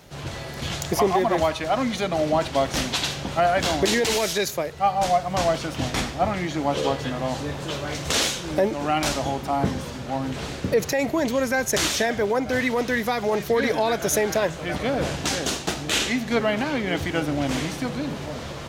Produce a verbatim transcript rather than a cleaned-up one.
It's gonna I, I'm gonna watch it. I don't usually don't watch boxing. I, I don't. But you're gonna watch this fight. I, I'll, I'm gonna watch this one. I don't usually watch boxing at all. And around it the whole time is boring. If Tank wins, what does that say? Champ at one thirty, one thirty-five, one forty, all at the same time. He's good. He's good. He's good right now, even if he doesn't win. He's still good.